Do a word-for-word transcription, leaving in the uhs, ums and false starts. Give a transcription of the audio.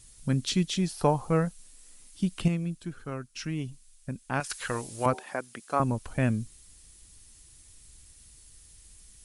When Chi-Chi saw her, he came into her tree and asked her what had become of him.